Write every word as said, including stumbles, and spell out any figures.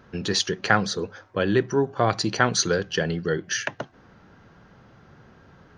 District Council by Liberal Party councillor Jenny Roche.